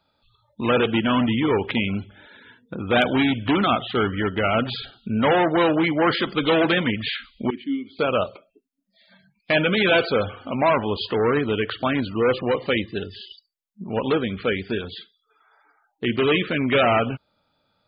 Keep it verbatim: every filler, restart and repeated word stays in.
Let it be known to you, O king, that we do not serve your gods, nor will we worship the gold image which you have set up. And to me, that's a, a marvelous story that explains to us what faith is, what living faith is. A belief in God